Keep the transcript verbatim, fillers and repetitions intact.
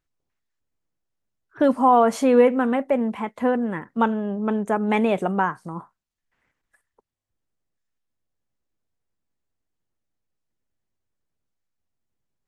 คือพอชีวิตมันไม่เป็นแพทเทิร์นน่ะมันมันจะ แมเนจ ลำบากเนาะ